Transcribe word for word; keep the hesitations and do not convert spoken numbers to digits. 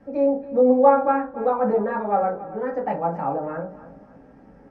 จริงมึงมึงว่างปะมึงว่างมาเดือนหน้าประมาณวันน่าจะแต่งวันเสาร์แล้วมั้ง